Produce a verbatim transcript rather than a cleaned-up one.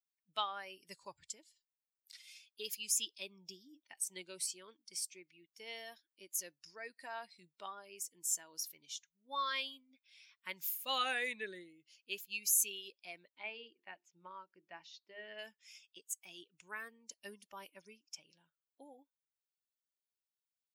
by the cooperative. If you see N D, that's négociant, distributeur. It's a broker who buys and sells finished wine. And finally, if you see M A, that's marque d'acheteur. It's a brand owned by a retailer. Or